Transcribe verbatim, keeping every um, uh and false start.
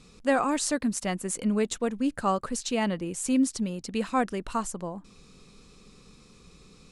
There are circumstances in which what we call Christianity seems to me to be hardly possible.